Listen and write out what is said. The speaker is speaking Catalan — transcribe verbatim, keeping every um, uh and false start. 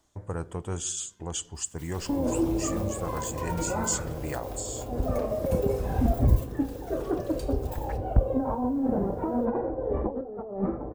Per a totes les posteriors construccions de residències senyorials.